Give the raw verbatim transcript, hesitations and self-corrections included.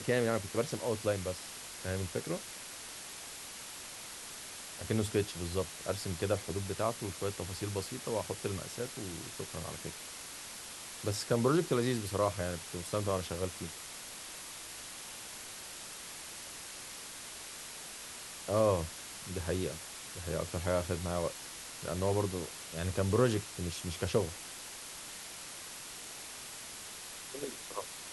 كامل يعني، كنت برسم اوت لاين بس، فاهم الفكره؟ اكنه سكتش بالظبط، ارسم كده الحدود بتاعته وشويه تفاصيل بسيطه واحط المقاسات وشكرا على كده. بس كان بروجكت لذيذ بصراحه يعني، كنت مستمتع وانا شغال فيه. اه دي حقيقه، دي حقيقه اكتر حاجه اخدت معايا وقت، لان هو برضو يعني كان بروجكت مش مش كشغل.